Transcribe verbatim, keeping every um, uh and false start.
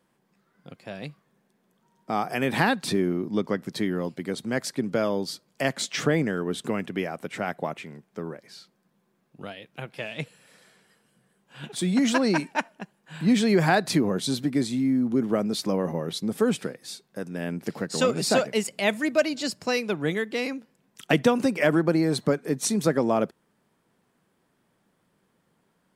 Okay. Uh, and it had to look like the two-year-old because Mexican Belle's ex-trainer was going to be at the track watching the race. Right. Okay. So usually, usually you had two horses because you would run the slower horse in the first race and then the quicker so, one in the so second. So is everybody just playing the ringer game? I don't think everybody is, but it seems like a lot of